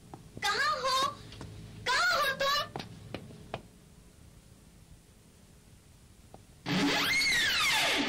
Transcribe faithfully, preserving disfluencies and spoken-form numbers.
कहाँ हो? कहाँ हो तुम?